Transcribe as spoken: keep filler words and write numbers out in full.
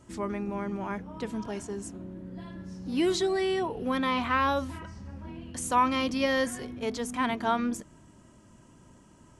performing more and more, different places. Usually when I have song ideas, it just kind of comes.